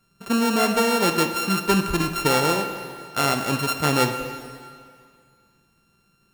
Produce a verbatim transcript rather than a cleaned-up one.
can remember, like, like she's been pretty chill, um, and just kind of